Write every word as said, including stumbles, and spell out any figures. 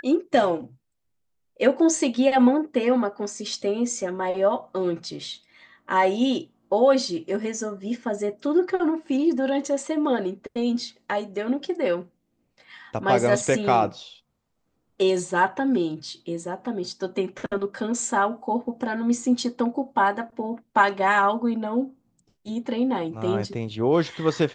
Então, eu conseguia manter uma consistência maior antes. Aí, hoje, eu resolvi fazer tudo que eu não fiz durante a semana, entende? Aí deu no que deu. Tá Mas pagando os assim, pecados. exatamente, exatamente. Estou tentando cansar o corpo para não me sentir tão culpada por pagar algo e não ir treinar, Ah, entende? entendi. Hoje o que você